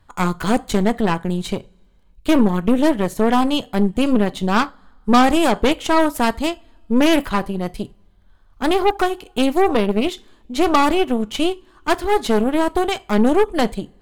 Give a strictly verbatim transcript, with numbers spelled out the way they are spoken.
આઘાતજનક લાગણી છે કે મોડ્યુલર રસોડાની અંતિમ રચના મારી અપેક્ષાઓ સાથે મેળ ખાતી નથી અને હું કંઈક એવું મેળવીશ જે મારી રુચિ અથવા જરૂરિયાતોને અનુરૂપ નથી.